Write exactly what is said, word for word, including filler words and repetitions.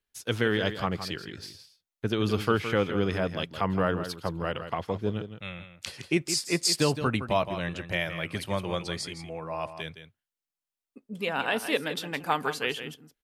a very, a very iconic, iconic series. Because it was it the was first, first show that really had like Kamen Rider versus Kamen Rider conflict in it. Mm. It's, it's it's still pretty popular in Japan. Like it's one of the ones I see more often. Yeah, I see it mentioned in conversations.